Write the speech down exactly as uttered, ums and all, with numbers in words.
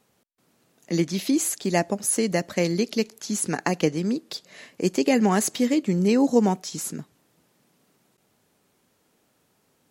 L'édifice, qu'il a pensé d'après l'éclectisme académique, est également inspiré du néo-romantisme.